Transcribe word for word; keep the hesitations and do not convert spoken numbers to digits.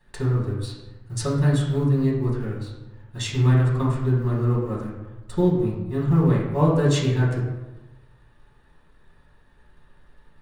to her lips, and sometimes smoothing it with hers, as she might have comforted my little brother, told me, in her way, all that she had to